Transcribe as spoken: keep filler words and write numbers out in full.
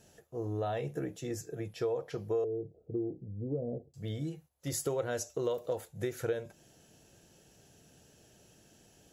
light, which is rechargeable through U S B. This door has a lot of different